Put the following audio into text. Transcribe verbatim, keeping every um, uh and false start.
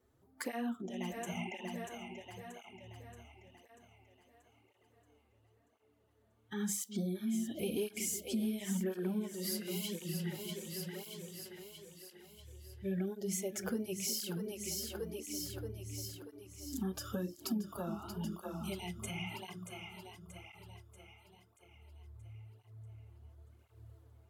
cœur de la terre, de la terre, de la terre, de la terre. Inspire et expire le long de ce fil, le long de cette connexion, connexion, connexion, connexion entre ton corps, ton corps et la terre, la terre, la terre.